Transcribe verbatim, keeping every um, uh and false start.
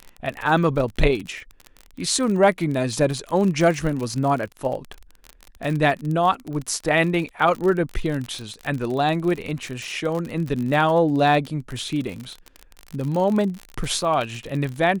and Amabel Page, he soon recognized that his own judgment was not at fault, and that notwithstanding outward appearances and the languid interest shown in the now lagging proceedings, the moment presaged an event